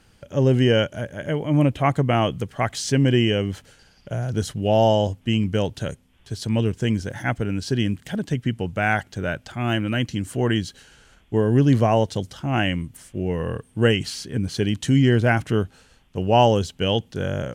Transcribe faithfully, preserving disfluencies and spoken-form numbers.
Olivia, I, I, I want to talk about the proximity of uh, this wall being built to, to some other things that happened in the city, and kind of take people back to that time. The nineteen forties were a really volatile time for race in the city. Two years after the wall is built, uh,